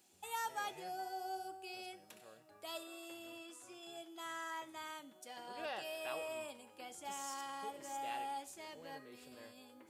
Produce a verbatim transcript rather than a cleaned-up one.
Look at that. That one. Just completely static. Cool animation there.